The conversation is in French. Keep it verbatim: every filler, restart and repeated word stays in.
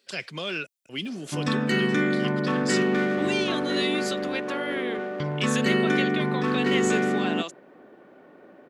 Trackmol, envoyez-nous vos photos de vous qui écoutez l'émission. Oui, on en a eu sur Twitter. Et ce n'est pas quelqu'un qu'on connaît cette fois. Alors,